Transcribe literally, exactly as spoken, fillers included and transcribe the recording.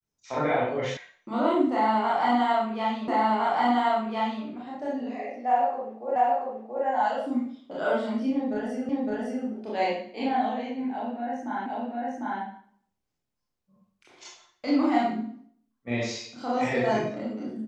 اتفرّجي على كُشري. والله أنت أنا يعني أنا يعني حتى الحاجات اللي ليها علاقة بالكورة علاقة بالكورة أنا أعرفهم الأرجنتين والبرازيل من البرازيل والبرتغال، إيه الأغنية دي من أول مرّة أسمع عنها أول مرّة أسمع عنها. المهم. ماشي، خلاص حلو كده ال جدًا. ال ال